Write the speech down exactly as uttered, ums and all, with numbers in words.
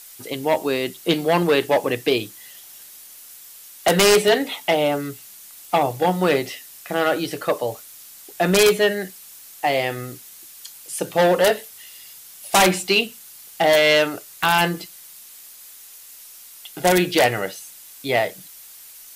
in what word, in one word, what would it be? Amazing. Um, oh, one word. Can I not use a couple? Amazing. Um, supportive. Feisty. Um, and very generous. Yeah.